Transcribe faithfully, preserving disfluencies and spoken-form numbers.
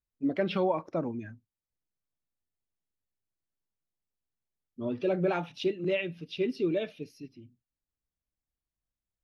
ما كانش هو اكترهم يعني. ما قلت لك بيلعب في تشيل، لعب في تشيلسي ولعب في السيتي.